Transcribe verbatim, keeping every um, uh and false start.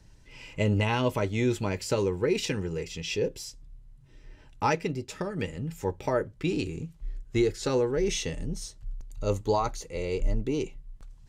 And now if I use my acceleration relationships, I can determine for part B the accelerations of blocks A and B.